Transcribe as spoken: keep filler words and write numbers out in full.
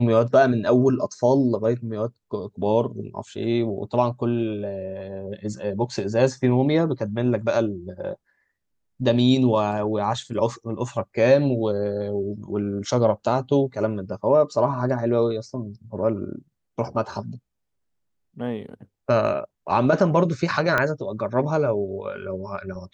مومياوات بقى من اول اطفال لغايه مومياوات ك- كبار وما اعرفش ايه. وطبعا كل آه، إز- آه، بوكس ازاز فيه موميا كاتبين لك بقى ال- ده مين و- وعاش في العف- في الاسره الكام و- والشجره بتاعته وكلام من ده. فهو بصراحه حاجه حلوه قوي اصلا موضوع ال- تروح متحف ده. ايوه. عامة برضو في حاجة أنا عايزة تبقى تجربها لو لو لو